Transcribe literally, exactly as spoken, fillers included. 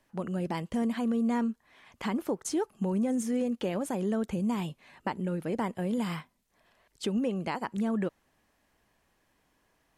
Một người bạn thân hai mươi năm, thán phục trước mối nhân duyên kéo dài lâu thế này, bạn nói với bạn ấy là: chúng mình đã gặp nhau được